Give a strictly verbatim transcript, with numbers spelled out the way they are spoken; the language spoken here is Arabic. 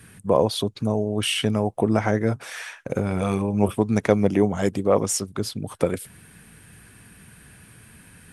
بقى صوتنا ووشنا وكل حاجة. آه، والمفروض نكمل يوم عادي بقى بس في جسم مختلف.